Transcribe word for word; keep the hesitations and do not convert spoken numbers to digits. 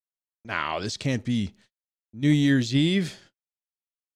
no, this can't be New Year's Eve.